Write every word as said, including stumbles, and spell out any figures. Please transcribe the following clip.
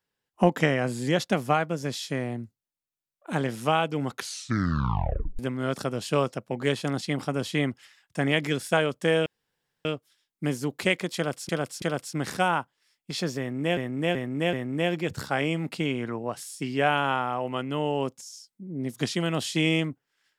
אוקיי, אז יש את הווייב הזה שהלבד הוא מקסים. דמויות חדשות, אתה פוגש אנשים חדשים, אתה נהיה גרסה יותר מזוקקת של, עצ... של, עצ... של עצמך, יש איזה אנר... אנר... אנר... אנרגיית חיים כאילו, עשייה, אומנות, נפגשים אנושיים,